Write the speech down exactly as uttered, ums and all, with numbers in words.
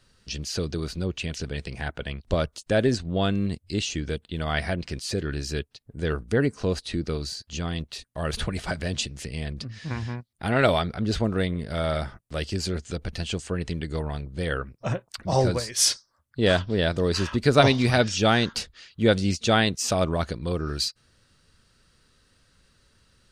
And so there was no chance of anything happening. But that is one issue that, you know, I hadn't considered, is that they're very close to those giant R S twenty-five engines. And mm-hmm. I don't know, I'm I'm just wondering, uh, like, is there the potential for anything to go wrong there? Uh, because, always. Yeah, well, yeah, there always is. Because, I mean, you have giant, you have these giant solid rocket motors